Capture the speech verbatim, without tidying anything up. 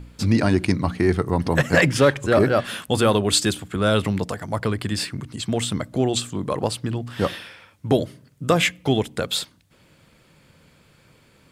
niet aan je kind mag geven, want dan... Ja. Exact, okay. ja, ja. Want ja, dat wordt steeds populairder, omdat dat gemakkelijker is. Je moet niet smorsen met korrels, vloeibaar wasmiddel. Ja. Bon, Dash Color Tabs.